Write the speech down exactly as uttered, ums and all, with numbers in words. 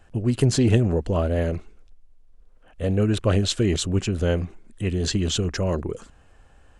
"We can see him," replied Anne, "and notice by his face which of them it is he is so charmed with."